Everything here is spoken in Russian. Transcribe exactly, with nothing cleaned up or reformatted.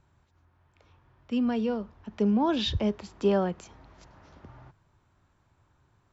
ты мое а ты можешь это сделать